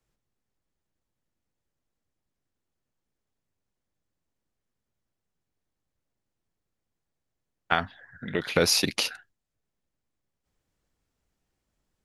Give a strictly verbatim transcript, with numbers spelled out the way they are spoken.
Ah, le classique.